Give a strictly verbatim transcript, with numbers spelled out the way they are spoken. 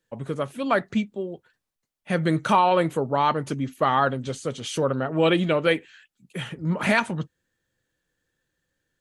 because I feel like people have been calling for Robin to be fired in just such a short amount. Well, you know, they half of